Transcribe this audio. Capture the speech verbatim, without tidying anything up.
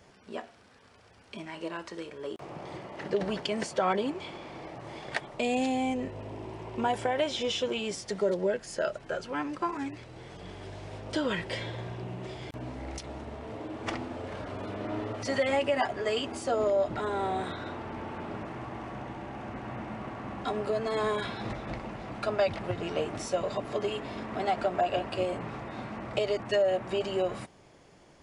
Yep. And I get out today late. The weekend starting. And my Fridays usually is to go to work, so that's where I'm going. To work. Today I get out late, so uh, I'm gonna come back really late. So hopefully when I come back I can edit the video